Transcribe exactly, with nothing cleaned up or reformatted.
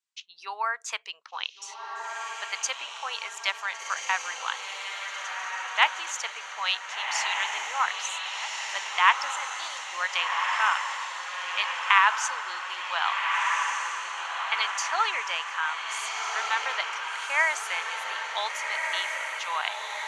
your tipping point. But the tipping point is different for everyone. Becky's tipping point came sooner than yours, but that doesn't mean your day won't come. It absolutely will. And until your day comes, remember that comparison is the ultimate thief of joy.